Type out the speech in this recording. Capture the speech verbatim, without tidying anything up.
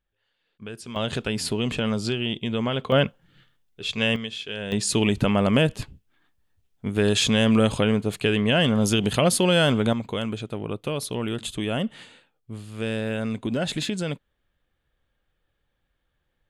בעצם מערכת האיסורים של הנזיר היא דומה לכהן. לשניהם יש איסור להיטמע למת, ושניהם לא יכולים לתפקד עם יין. הנזיר בכלל אסור לו יין, וגם הכהן בשעת עבודתו אסור לו להיות שתו יין. והנקודה השלישית זה